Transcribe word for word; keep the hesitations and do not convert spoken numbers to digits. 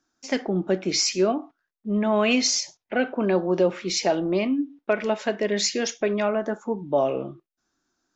Aquesta competició no és reconeguda oficialment per la Federació Espanyola de Futbol.